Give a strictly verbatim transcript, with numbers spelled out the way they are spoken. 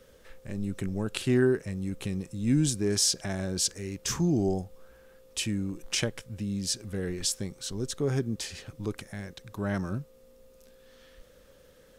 And you can work here and you can use this as a tool to check these various things. So let's go ahead and t look at grammar.